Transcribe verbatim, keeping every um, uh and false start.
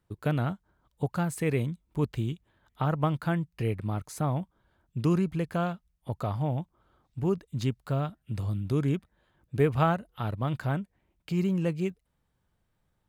ᱠᱟᱱᱟ ᱚᱠᱟ ᱥᱮᱨᱮᱧ, ᱯᱩᱛᱷᱤ ᱟᱨᱵᱟᱝᱠᱷᱟᱱ ᱴᱨᱮᱰᱢᱟᱨᱠ ᱥᱟᱣ ᱫᱩᱨᱤᱵ ᱞᱮᱠᱟ ᱚᱠᱟᱦᱚᱸ ᱵᱩᱫᱡᱤᱵᱽᱠᱟᱹ ᱫᱷᱚᱱ ᱫᱩᱨᱤᱵᱽ ᱵᱮᱵᱷᱟᱨ ᱟᱨᱵᱟᱝᱠᱷᱟᱱ ᱠᱤᱨᱤᱧ ᱞᱟᱹᱜᱤᱫ